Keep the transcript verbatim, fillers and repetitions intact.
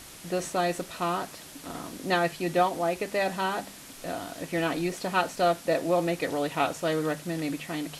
this size of pot. Um, now if you don't like it that hot, uh, if you're not used to hot stuff, that will make it really hot, so I would recommend maybe trying to